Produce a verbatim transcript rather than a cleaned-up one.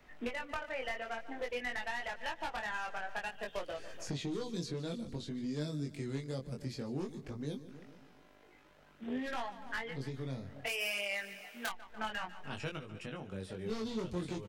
gran parte de la locación que tienen acá de la plaza para, para sacarse fotos. ¿Se llegó a mencionar la posibilidad de que venga Patricia Bullrich también? No, al, no se dijo nada. Eh, no, no, no. Ah, yo no lo escuché nunca eso. No, digo porque